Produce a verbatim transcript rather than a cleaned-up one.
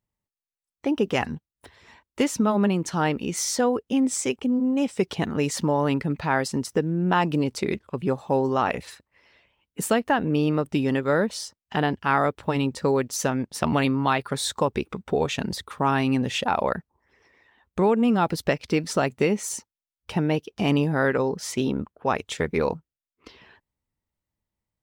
Think again. This moment in time is so insignificantly small in comparison to the magnitude of your whole life. It's like that meme of the universe and an arrow pointing towards some someone in microscopic proportions crying in the shower. Broadening our perspectives like this can make any hurdle seem quite trivial.